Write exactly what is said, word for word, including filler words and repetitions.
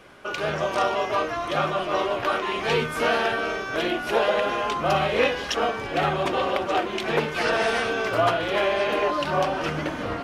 Ja mam mało pani mejce, mejce, bajeczko, ja mam mało pani mejce, bajeczko.